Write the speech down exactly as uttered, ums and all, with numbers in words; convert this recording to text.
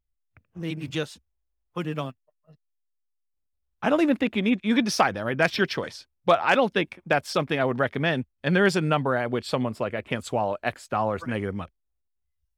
maybe just put it on. I don't even think you need, you can decide that, right? That's your choice. But I don't think that's something I would recommend. And there is a number at which someone's like, I can't swallow X dollars right. negative money.